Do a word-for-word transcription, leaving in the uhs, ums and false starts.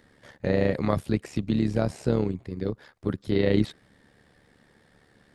é, uma flexibilização, entendeu? Porque é isso